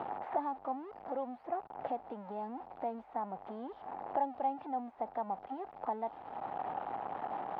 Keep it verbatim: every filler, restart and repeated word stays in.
សហគមន៍រួមស្រុកខេត្តទីងៀងតែងសាមគ្គីប្រឹងប្រែងក្នុងសកម្មភាពផលិត